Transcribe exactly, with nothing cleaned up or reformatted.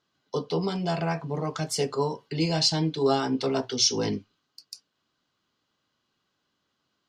Otomandarrak borrokatzeko Liga Santua antolatu zuen.